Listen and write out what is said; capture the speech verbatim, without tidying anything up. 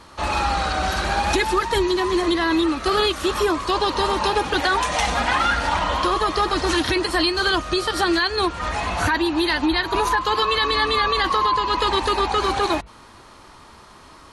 ¡Qué fuerte! Mira, mira, mira ahora mismo. Todo el edificio, todo, todo, todo explotado. Todo, todo, todo. Hay gente saliendo de los pisos sangrando. Javi, mira, mira cómo está todo. Mira, mira, mira, mira. Todo, todo, todo, todo, todo, todo.